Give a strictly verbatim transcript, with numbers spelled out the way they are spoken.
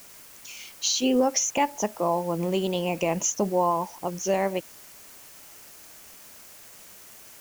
She looked skeptical when leaning against the wall, observing